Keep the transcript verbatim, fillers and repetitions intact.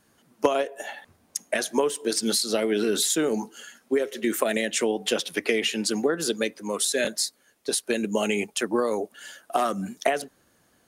But as most businesses, I would assume, we have to do financial justifications. And where does it make the most sense to spend money to grow? Um, as